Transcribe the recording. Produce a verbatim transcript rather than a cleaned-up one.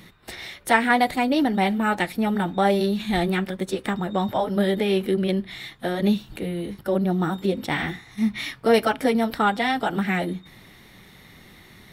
Chả hai là ngày này mình bén mau tại nhom nằm bay nhằm từ từ chị cầm mọi bóng phồn mưa thì cứ miền nè cứ côn nhom máu tiền trả coi còn khơi nhom thọt ra còn mà hài